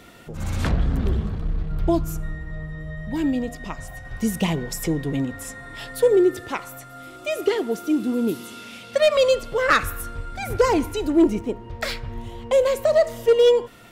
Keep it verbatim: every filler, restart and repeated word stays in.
But one minute passed, this guy was still doing it. Two minutes passed, this guy was still doing it. Three minutes passed, this guy is still doing the thing. And I started feeling